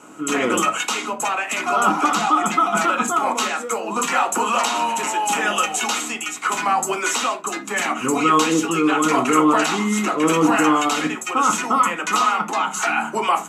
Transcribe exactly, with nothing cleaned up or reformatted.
Tangler, kick up out of angle. Now let this punk ass go. Look out below. It's a tale of two cities come out when the sun go down. We officially not fucking around. Stuck in the ground. Fitted with a suit and a blind box. With my